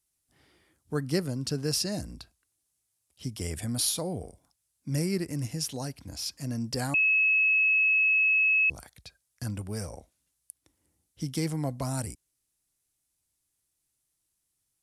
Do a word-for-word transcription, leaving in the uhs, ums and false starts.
were given to this end. He gave him a soul, made in his likeness and endowed with intellect and will. He gave him a body